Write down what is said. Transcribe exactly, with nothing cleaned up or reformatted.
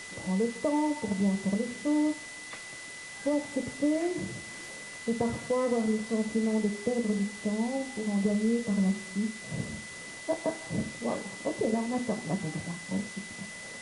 Prends le temps pour bien faire les choses. Il faut accepter et parfois avoir le sentiment de perdre du temps pour en gagner par la suite. Ah, ah, wow. Ok, là on attend, on attend, on attend.